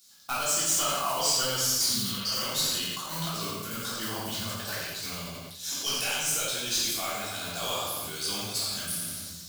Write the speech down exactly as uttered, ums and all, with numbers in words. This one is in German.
Aber es sieht dann aus, wenn es zum Zerstörungskrieg kommt, also wenn es quasi überhaupt nicht mehr weitergeht. Ne? Und dann ist natürlich die Frage nach einer dauerhaften Lösung zu einem